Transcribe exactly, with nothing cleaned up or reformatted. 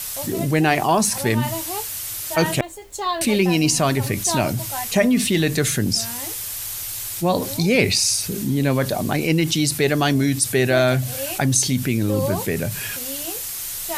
when I ask them, okay, feeling any side effects? No. Can you feel a difference? Well, yes. You know what? My energy is better, my mood's better, I'm sleeping a little bit better.